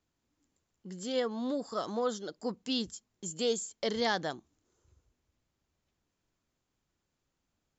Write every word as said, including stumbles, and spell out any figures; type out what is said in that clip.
где муха можно купить здесь рядом